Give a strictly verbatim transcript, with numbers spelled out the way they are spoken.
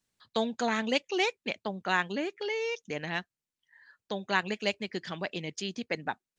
ตรงกลางเล็กๆเนี่ยตรงกลางเล็กๆเนี่ยนะคะตรงกลางเล็กๆเนี่ยคือคำว่า energy ที่เป็นแบบ